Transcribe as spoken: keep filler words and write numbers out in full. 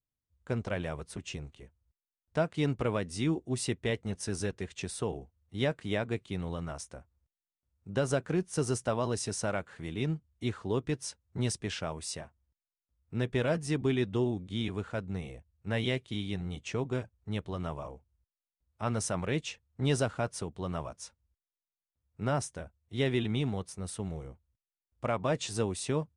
кантраляваць учынкі. Так ён правадзіў усе пятніцы з гэтых часоў, як яга кінула Наста. Да закрыцца заставалася сорок хвілін, і хлопец не спешаўся. Наперадзе былі доўгія выхадныя, на якія ён нічога не планаваў. А насамрэч не захацаў планавацца. Наста, я вельмі моцна сумую. Прабач за ўсё,